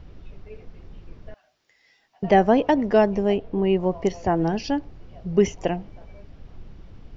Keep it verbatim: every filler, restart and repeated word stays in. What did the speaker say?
давай отгадывай моего персонажа быстро